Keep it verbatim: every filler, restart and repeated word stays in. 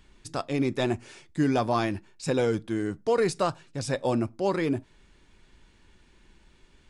eniten, kyllä vain, se löytyy Porista ja se on Porin